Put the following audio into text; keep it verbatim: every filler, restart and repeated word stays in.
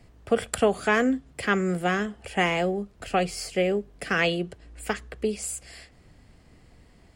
Pwll Crochan, Camfa, Rhew, Croesryw, Caib, Ffacbys,